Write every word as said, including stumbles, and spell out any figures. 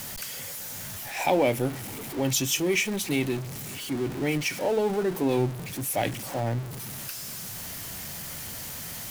However, when situations needed, he would range all over the globe to fight crime.